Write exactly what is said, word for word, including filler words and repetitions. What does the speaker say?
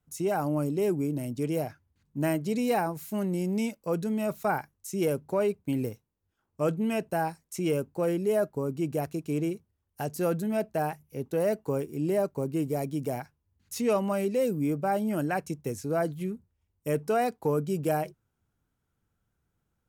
tí àwọn iléèwé Nàìjíríà. Nàìjíríà ń fúnni ní ọdún mẹ́fà ti ẹ̀kọ́ ìpìlẹ̀, ọdún mẹ́ta ti ẹ̀kọ́ ilé ẹ̀kọ́ gíga kékeré àti ọdún mẹ́ta ètò ẹ̀kọ́ ilé ẹ̀kọ́ gíga gíga. Tí ọmọ ilé-ìwé bá yàn láti tẹ̀síwájú ẹ̀tọ́ ẹ̀kọ́ gíga